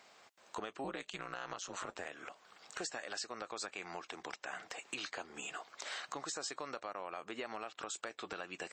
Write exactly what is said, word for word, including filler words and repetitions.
come pure chi non ama suo fratello. Questa è la seconda cosa che è molto importante, il cammino. Con questa seconda parola vediamo l'altro aspetto della vita